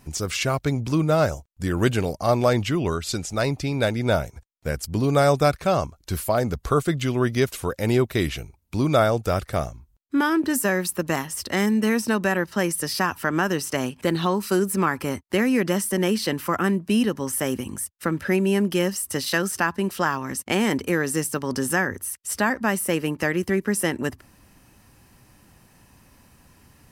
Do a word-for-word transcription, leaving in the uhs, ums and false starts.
of shopping Blue Nile, the original online jeweler since nineteen ninety-nine. That's Blue Nile dot com to find the perfect jewelry gift for any occasion. Blue Nile dot com. Mom deserves the best, and there's no better place to shop for Mother's Day than Whole Foods Market. They're your destination for unbeatable savings, from premium gifts to show-stopping flowers and irresistible desserts. Start by saving thirty-three percent with